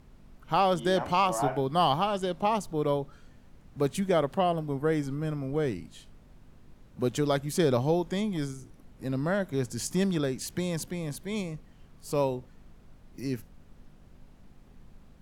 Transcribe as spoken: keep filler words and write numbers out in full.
How is yeah, that possible? Right. No, how is that possible though? But you got a problem with raising minimum wage. But you're like you said, the whole thing is in America is to stimulate, spend, spend, spend. So if